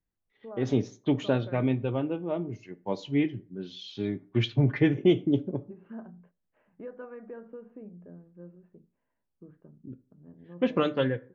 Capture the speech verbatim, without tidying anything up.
É assim, Claro, se tu gostares ok. realmente da banda, vamos, eu posso vir, mas eh, custa um bocadinho. Exato. Eu também penso assim, também penso assim. Custa-me. Não Mas sei. pronto, olha.